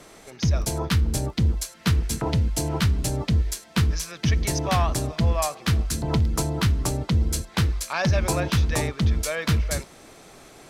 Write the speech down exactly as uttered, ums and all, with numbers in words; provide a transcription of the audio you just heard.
himself. This is the trickiest part of the whole argument. I was having lunch today with two very good friends.